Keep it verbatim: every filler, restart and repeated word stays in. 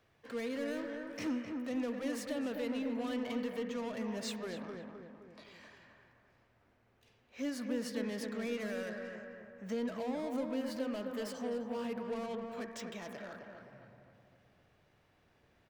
greater than the wisdom of any one individual in this room. His wisdom is greater than all the wisdom of this whole wide world put together.